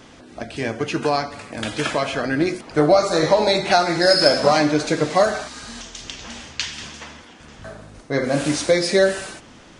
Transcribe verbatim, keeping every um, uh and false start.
IKEA butcher block and a dishwasher underneath. There was a homemade counter here that Brian just took apart. We have an empty space here.